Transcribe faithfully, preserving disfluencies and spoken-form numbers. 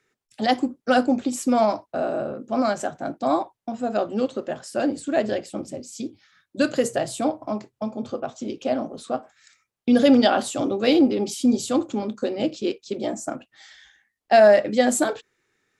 l'accomplissement euh, pendant un certain temps en faveur d'une autre personne et sous la direction de celle-ci de prestations en, en contrepartie desquelles on reçoit une rémunération. Donc, vous voyez une définition que tout le monde connaît qui est, qui est bien simple. Euh, bien simple,